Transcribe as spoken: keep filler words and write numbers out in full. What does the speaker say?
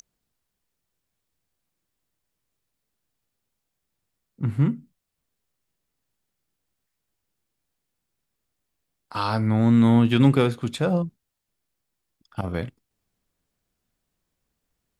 Ujú. Ah, no, no, yo nunca había escuchado. A ver.